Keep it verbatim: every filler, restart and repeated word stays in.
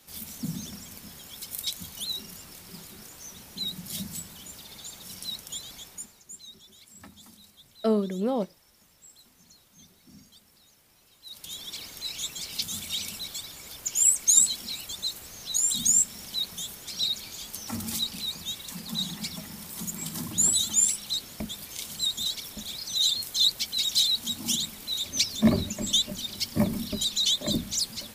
Ừ, đúng rồi.